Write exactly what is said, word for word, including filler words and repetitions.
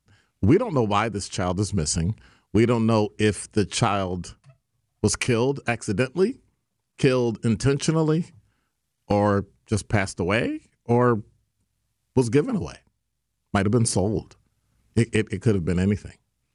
We don't know why this child is missing. We don't know if the child was killed accidentally, killed intentionally, or just passed away, or was given away. Might have been sold. It, it, it could have been anything.